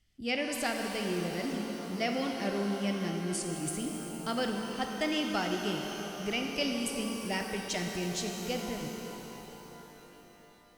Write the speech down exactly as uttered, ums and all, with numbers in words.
ಎರಡು ಸಾವಿರದ ಏಳರಲ್ಲಿ ಲೆವೋನ್ ಅರೋನಿಯನ್ ನನ್ನು ಸೋಲಿಸಿ ಅವರು ಹತ್ತನೇ ಬಾರಿಗೆ ಗ್ರೆಂಕೆಲೀಸಿಂಗ್ ರ್ಯಾಪಿಡ್ ಚಾಂಪಿಯನ್‌ಶಿಪ್ ಗೆದ್ದರು.